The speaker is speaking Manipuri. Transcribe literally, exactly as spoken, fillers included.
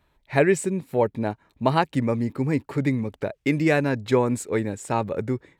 ꯍꯦꯔꯤꯁꯟ ꯐꯣꯔꯗꯅ ꯃꯍꯥꯛꯀꯤ ꯃꯃꯤ ꯀꯨꯝꯍꯩ ꯈꯨꯗꯤꯡꯃꯛꯇ ꯏꯟꯗꯤꯌꯥꯅꯥ ꯖꯣꯟꯁ ꯑꯣꯏꯅ ꯁꯥꯕ ꯑꯗꯨ